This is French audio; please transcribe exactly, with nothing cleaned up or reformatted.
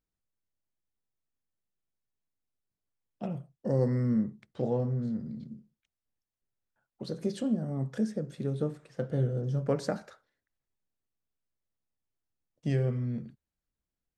Alors, euh, pour, euh, pour cette question, il y a un très célèbre philosophe qui s'appelle euh, Jean-Paul Sartre, qui, euh,